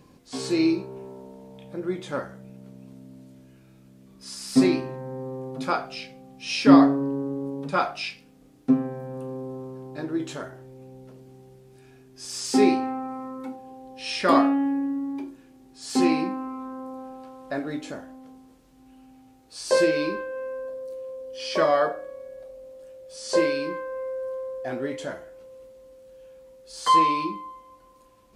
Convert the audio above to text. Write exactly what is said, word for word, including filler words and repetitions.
See and return. See, touch, sharp, touch, and return. See, sharp, see, and return. See, sharp, see, and return. See,